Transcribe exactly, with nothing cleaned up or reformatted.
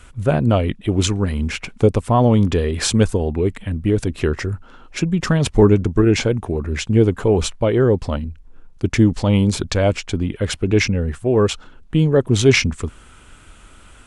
That night, it was arranged that the following day Smith Oldwick and Bertha Kircher should be transported to British headquarters near the coast by aeroplane, the two planes attached to the expeditionary force being requisitioned for